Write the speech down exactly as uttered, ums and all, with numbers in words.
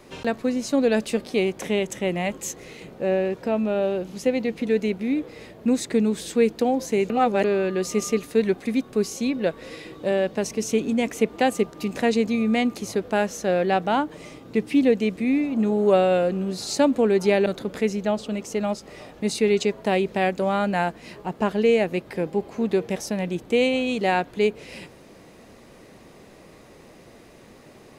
La position de la Turquie est très très nette. Euh, comme euh, vous savez, depuis le début, nous ce que nous souhaitons, c'est avoir le, le cessez-le-feu le plus vite possible, euh, parce que c'est inacceptable, c'est une tragédie humaine qui se passe euh, là-bas. Depuis le début, nous, euh, nous sommes pour le dialogue. Notre président, son Excellence, M. Recep Tayyip Erdogan, a, a parlé avec beaucoup de personnalités. Il a appelé